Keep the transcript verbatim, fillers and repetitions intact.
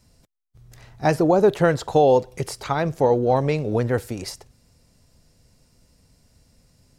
As the weather turns cold, it's time for a warming winter feast.